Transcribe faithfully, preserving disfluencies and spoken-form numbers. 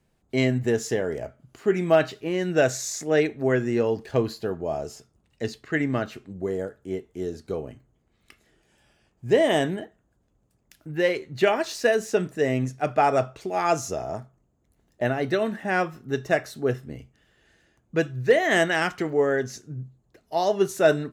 in this area. Pretty much in the slate where the old coaster was is pretty much where it is going. Then they Josh says some things about a plaza, and I don't have the text with me. But then afterwards, all of a sudden,